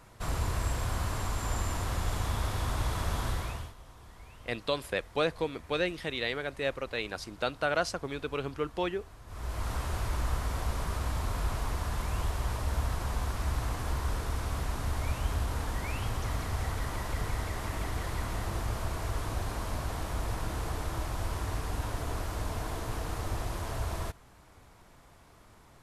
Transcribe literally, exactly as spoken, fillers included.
Entonces, puedes, comer, puedes ingerir la misma cantidad de proteína sin tanta grasa, comiéndote, por ejemplo, el pollo.